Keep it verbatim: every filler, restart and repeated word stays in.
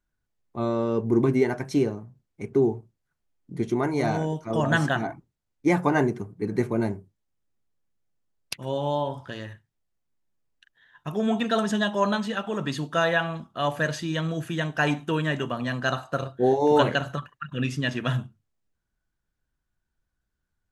eh, berubah jadi anak kecil. Itu. Cuman ya Oh, kalau Conan bisa, kah? ya Conan itu, detektif Conan. Oh, oke. Aku mungkin kalau misalnya Conan sih aku lebih suka yang eh, versi yang movie yang Kaito-nya itu Bang, yang karakter bukan Oh, karakter protagonisnya sih Bang.